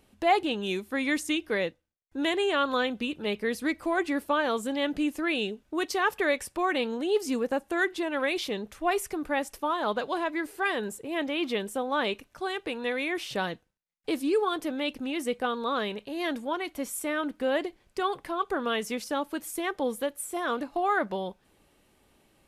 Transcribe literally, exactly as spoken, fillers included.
begging you for your secret. Many online beatmakers record your files in M P three, which after exporting leaves you with a third-generation, twice-compressed file that will have your friends and agents alike clamping their ears shut. If you want to make music online and want it to sound good, don't compromise yourself with samples that sound horrible.